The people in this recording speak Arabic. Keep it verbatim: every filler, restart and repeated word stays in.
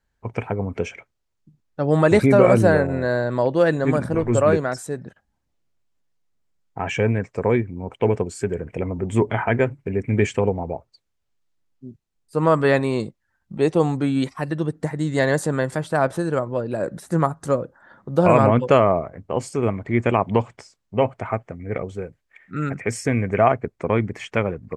اكتر حاجه منتشره. طب هما ليه وفي اختاروا بقى مثلا ال- آه، موضوع ان هم يخلوا البرو التراي مع سبليت، الصدر؟ عشان التراي مرتبطه بالصدر، انت لما بتزق حاجه الاتنين بيشتغلوا مع بعض. بس هما ب- يعني بقيتهم بيحددوا بالتحديد، يعني مثلا ما ينفعش تلعب صدر مع باي، لا صدر مع التراي، الظهر اه، مع ما هو انت الباي. انت اصلا لما تيجي تلعب ضغط ضغط حتى من غير اوزان، امم. هتحس ان دراعك التراي بتشتغل